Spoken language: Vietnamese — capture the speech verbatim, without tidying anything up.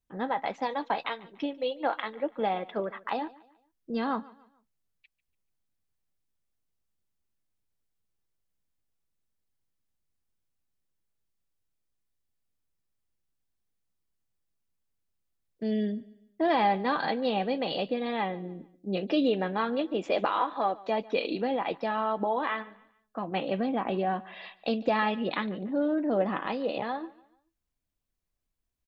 nó bảo tại sao nó phải ăn những cái miếng đồ ăn rất là thừa thãi á, nhớ không? Ừ, tức là nó ở nhà với mẹ cho nên là những cái gì mà ngon nhất thì sẽ bỏ hộp cho chị với lại cho bố ăn, còn mẹ với lại ờ, em trai thì ăn những thứ thừa thãi vậy á.